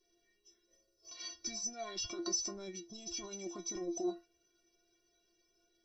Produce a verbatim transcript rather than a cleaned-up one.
Ты знаешь, как остановить, нечего нюхать руку.